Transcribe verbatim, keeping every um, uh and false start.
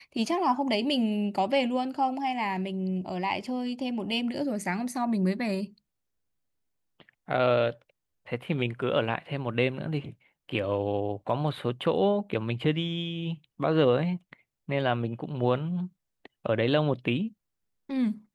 Thì chắc là hôm đấy mình có về luôn không hay là mình ở lại chơi thêm một đêm nữa rồi sáng hôm sau mình mới về? Ờ, thế thì mình cứ ở lại thêm một đêm nữa đi. Kiểu có một số chỗ kiểu mình chưa đi bao giờ ấy, nên là mình cũng muốn ở đấy lâu một tí. Ừ.